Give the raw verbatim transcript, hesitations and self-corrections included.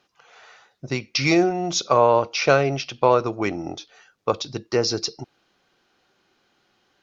The dunes are changed by the wind, but the desert